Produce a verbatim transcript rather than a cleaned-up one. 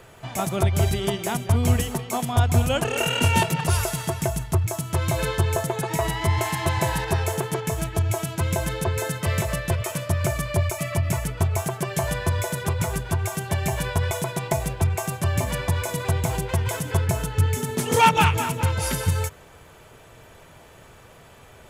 পাগল গিরি নাম কুড়ি মামা দুলড়